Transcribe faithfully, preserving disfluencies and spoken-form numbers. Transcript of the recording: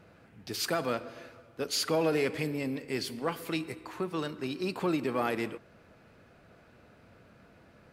discover that scholarly opinion is roughly equivalently equally divided